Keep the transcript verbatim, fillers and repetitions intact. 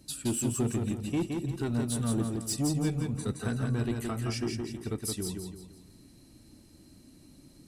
für Souveränität, internationale Beziehungen und lateinamerikanische Integration.